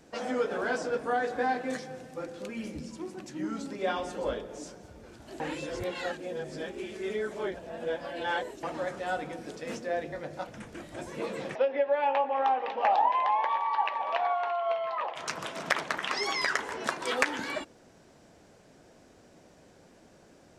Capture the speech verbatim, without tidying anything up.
Do with the rest of the prize package, but please use the Altoids. Just get stuck in and say, eat in your voice. And I want right now to get the taste out of your mouth. Let's give Ryan one more round of applause.